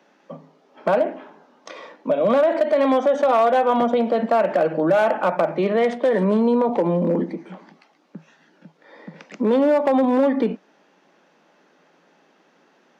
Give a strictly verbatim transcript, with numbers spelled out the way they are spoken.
¿Vale? Bueno, una vez que tenemos eso, ahora vamos a intentar calcular a partir de esto el mínimo común múltiplo. Mínimo común múltiplo